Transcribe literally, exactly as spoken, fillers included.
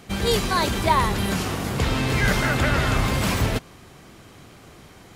Eat my dust!